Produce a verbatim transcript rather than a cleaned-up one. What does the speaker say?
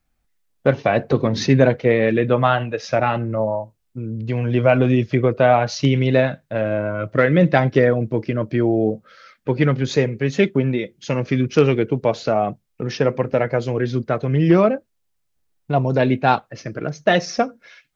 Perfetto, considera che le domande saranno mh, di un livello di difficoltà simile, eh, probabilmente anche un pochino più, un pochino più semplice, quindi sono fiducioso che tu possa riuscire a portare a casa un risultato migliore. La modalità è sempre la stessa.